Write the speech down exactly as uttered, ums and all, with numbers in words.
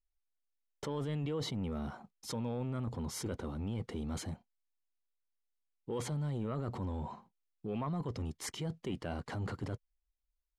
当然両親にはその女の子の姿は見えていません。幼い我が子のおままごとに付き合っていた感覚だ。